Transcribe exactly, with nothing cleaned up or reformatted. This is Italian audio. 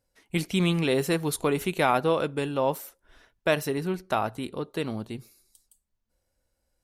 Il team inglese fu squalificato e Beloff perse i risultati ottenuti.